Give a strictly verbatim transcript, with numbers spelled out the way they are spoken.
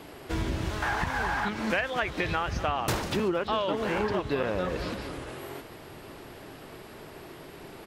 That like did not stop. Dude, I just oh, don't hate that.